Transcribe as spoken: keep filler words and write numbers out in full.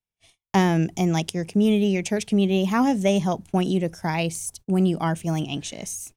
um, and like your community, your church community, how have they helped point you to Christ when you are feeling anxious?